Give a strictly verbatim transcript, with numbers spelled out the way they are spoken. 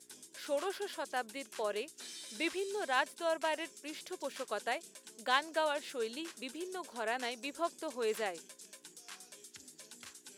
ষোড়শ শতাব্দীর পরে বিভিন্ন রাজদরবারের পৃষ্ঠপোষকতায় গান গাওয়ার শৈলী বিভিন্ন ঘরানায় বিভক্ত হয়ে যায়।